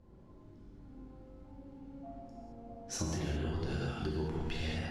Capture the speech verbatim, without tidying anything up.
Sentez la lourdeur de vos paupières.